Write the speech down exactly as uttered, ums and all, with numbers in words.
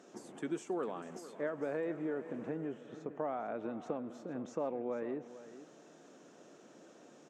to the shorelines. Our behavior continues to surprise in some in subtle ways.